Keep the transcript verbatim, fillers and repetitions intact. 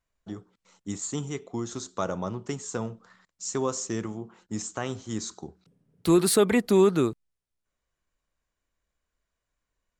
e sem recursos para manutenção, seu acervo está em risco. Tudo sobre tudo.